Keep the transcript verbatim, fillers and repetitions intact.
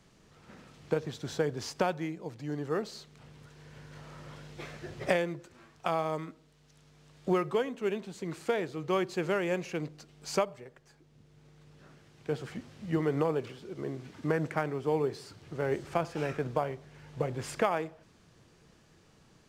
that is to say, the study of the universe. And um, we're going through an interesting phase, although it's a very ancient subject. In terms of human knowledge, I mean, mankind was always very fascinated by, by the sky.